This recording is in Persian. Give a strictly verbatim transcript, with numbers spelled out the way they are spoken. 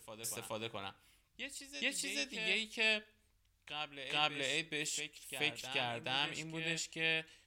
استفاده کنم. یه چیز دیگه, چیز دیگه ای که قبل عید, قبل عید بهش فکر, فکر کردم این بودش که